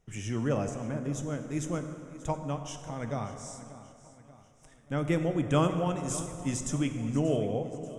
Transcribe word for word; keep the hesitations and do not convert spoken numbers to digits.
Which is you'll realize, oh man, these weren't, these weren't top-notch kind of guys. Now again, what we don't want is, is to ignore